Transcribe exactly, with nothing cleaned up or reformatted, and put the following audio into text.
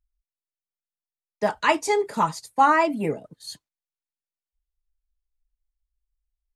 The item cost five euros.